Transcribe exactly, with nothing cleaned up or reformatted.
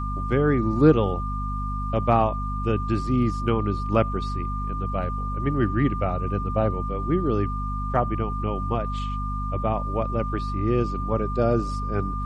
very little about the disease known as leprosy in the Bible. I mean, we read about it in the Bible, but we really probably don't know much about what leprosy is and what it does. And